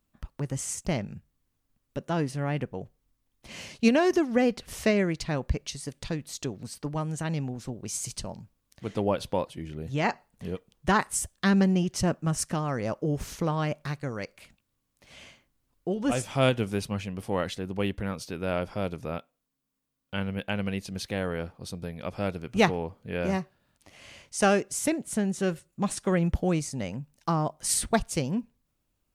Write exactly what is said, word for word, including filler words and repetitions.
with a stem, but those are edible. You know the red fairy tale pictures of toadstools, the ones animals always sit on? With the white spots, usually. Yep. Yep. That's Amanita muscaria, or fly agaric. All the I've heard of this mushroom before, actually. The way you pronounced it there, I've heard of that. Anim- Amanita muscaria or something. I've heard of it before. Yeah. Yeah. yeah. So symptoms of muscarine poisoning are sweating,